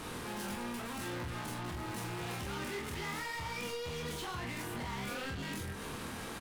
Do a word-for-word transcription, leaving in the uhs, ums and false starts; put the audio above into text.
Charter flight, a charter flight.